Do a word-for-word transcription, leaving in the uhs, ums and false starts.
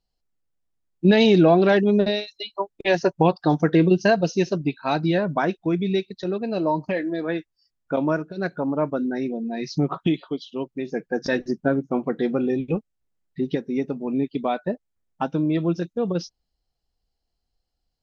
नहीं, long ride में मैं नहीं कहूँगी, ऐसा बहुत कंफर्टेबल सा है, बस ये सब दिखा दिया है। बाइक कोई भी लेके चलोगे ना लॉन्ग राइड में भाई, कमर का ना कमरा बनना ही बनना है, इसमें कोई कुछ रोक नहीं सकता, चाहे जितना भी कंफर्टेबल ले लो। ठीक है, तो ये तो बोलने की बात है। हाँ, तुम ये बोल सकते हो बस।